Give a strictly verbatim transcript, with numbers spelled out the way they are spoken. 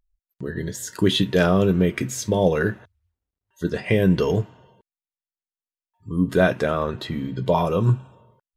We're going to squish it down and make it smaller for the handle. Move that down to the bottom.